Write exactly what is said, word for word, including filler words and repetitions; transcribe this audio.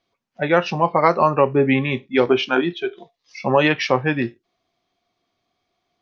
اگر شما فقط آن را ببینید یا بشنوید چطور؟ شما یک شاهدید.